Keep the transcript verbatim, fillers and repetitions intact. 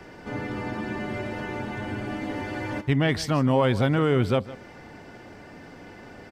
He makes no noise. I knew he was up.